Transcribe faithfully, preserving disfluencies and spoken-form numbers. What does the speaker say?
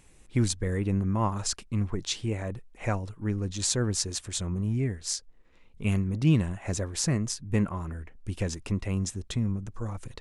He was buried in the mosque in which he had held religious services for so many years, and Medina has ever since been honored because it contains the tomb of the Prophet.